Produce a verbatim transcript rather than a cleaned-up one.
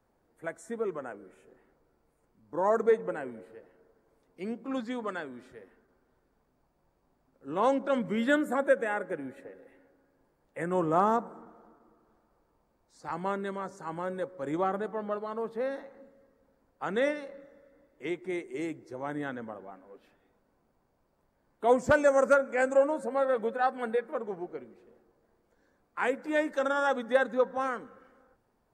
Flexible બનાવ્યું છે, બ્રોડબેઝ બનાવ્યું છે, ઇન્ક્લુઝિવ બનાવ્યું છે, લોંગ ટર્મ વિઝન સાથે તૈયાર કર્યું છે. એનો લાભ સામાન્યમાં સામાન્ય પરિવારને પણ મળવાનો છે અને એકે એક જવાનિયાને મળવાનો છે. કૌશલ્યવર્ધન કેન્દ્રોનું સમગ્ર ગુજરાતમાં નેટવર્ક ઉભું કર્યું છે. આઈટીઆઈ કરનારા વિદ્યાર્થીઓ પણ